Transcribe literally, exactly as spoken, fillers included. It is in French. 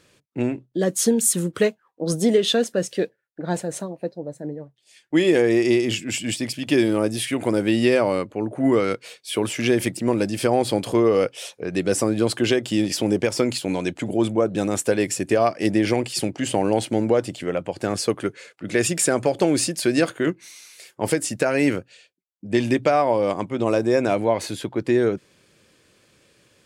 Mmh. La team, s'il vous plaît, on se dit les choses parce que grâce à ça, en fait, on va s'améliorer. Oui, et, et je, je t'expliquais dans la discussion qu'on avait hier, pour le coup, euh, sur le sujet, effectivement, de la différence entre euh, des bassins d'audience que j'ai, qui sont des personnes qui sont dans des plus grosses boîtes, bien installées, et cetera, et des gens qui sont plus en lancement de boîte et qui veulent apporter un socle plus classique. C'est important aussi de se dire que, en fait, si tu arrives dès le départ, euh, un peu dans l'A D N, à avoir ce, ce côté... Euh,